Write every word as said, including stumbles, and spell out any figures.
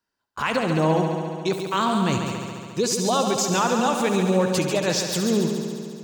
I don't know if I'll make it. This love, it's not enough anymore to get us through